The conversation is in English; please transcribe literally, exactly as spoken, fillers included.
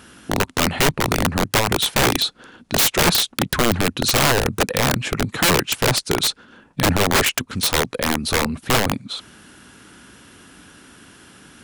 looked unhappily in her daughter's face, distressed between her desire that Anne should encourage Festus and her wish to consult Anne's own feelings.